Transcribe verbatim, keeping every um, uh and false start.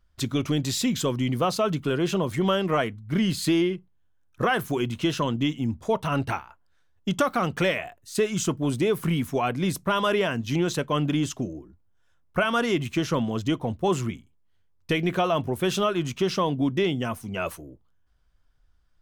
Article twenty-six of the Universal Declaration of Human Rights gree say right for education dey importanter. E talk am clear say e suppose dey free for at least primary and junior secondary school. Primary education must dey compulsory. Technical and professional education go dey nyafu nyafu.